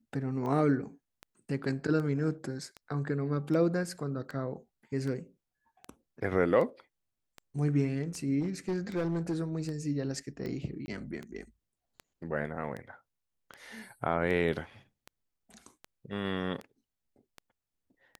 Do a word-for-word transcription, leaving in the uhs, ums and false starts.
pero no hablo. Te cuento los minutos, aunque no me aplaudas cuando acabo. ¿Qué soy? ¿El reloj? Muy bien, sí, es que realmente son muy sencillas las que te dije. Bien, bien, bien. Buena, buena. A ver. mm,